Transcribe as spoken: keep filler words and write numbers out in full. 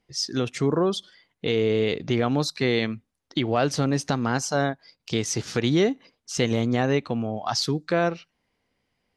s- los churros, eh, digamos que igual son esta masa que se fríe, se le añade como azúcar